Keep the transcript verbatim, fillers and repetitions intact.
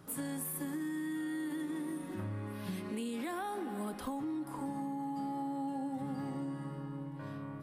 自私，你让我痛苦。